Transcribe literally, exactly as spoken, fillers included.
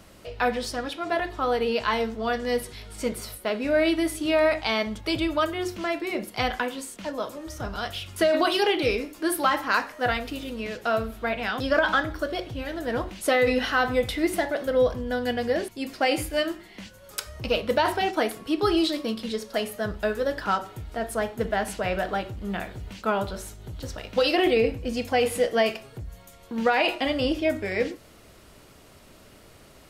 are just so much more better quality. I've worn this since February this year and they do wonders for my boobs and I just, I love them so much. So what you gotta do, this life hack that I'm teaching you of right now, you gotta unclip it here in the middle. So you have your two separate little nunga nungas. You place them, okay, the best way to place them, people usually think you just place them over the cup. That's like the best way, but like, no, girl, just, just wait. What you gotta do is you place it like right underneath your boob.